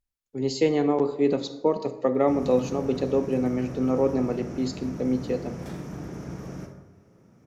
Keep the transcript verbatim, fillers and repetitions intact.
Внесение новых видов спорта в программу должно быть одобрено Международным олимпийским комитетом.